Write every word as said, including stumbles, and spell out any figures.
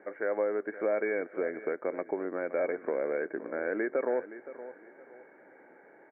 Kanske jag var över till Sverige en sväng så jag kan komma med därifrån, jag vet inte. Men det är lite rost.